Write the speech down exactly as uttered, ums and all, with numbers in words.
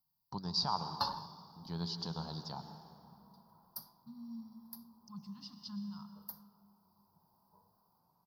不能下楼梯，你觉得是真的还是假的？嗯，我觉得是真的。